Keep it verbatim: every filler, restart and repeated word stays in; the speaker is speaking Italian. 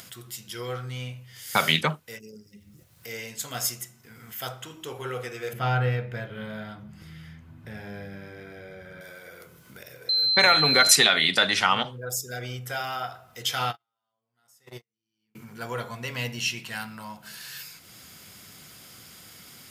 tutti i giorni Capito? e, e, insomma si fa tutto quello che deve fare per, eh, beh, Per per allungarsi la vita, diciamo. allungarsi la vita e c'ha una serie di, lavora con dei medici che hanno